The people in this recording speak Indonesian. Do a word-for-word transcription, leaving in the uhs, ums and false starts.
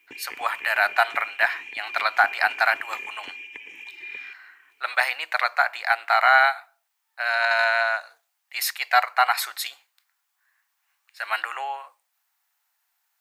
sebuah daratan rendah yang terletak di antara dua gunung. Lembah ini terletak di antara eh, di sekitar Tanah Suci. Zaman dulu